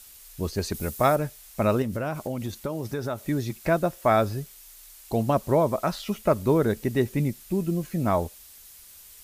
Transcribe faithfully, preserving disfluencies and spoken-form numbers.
Você se prepara para lembrar onde estão os desafios de cada fase, com uma prova assustadora que define tudo no final.